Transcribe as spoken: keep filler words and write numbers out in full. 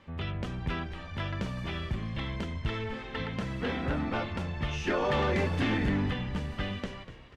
Remember, sure you do.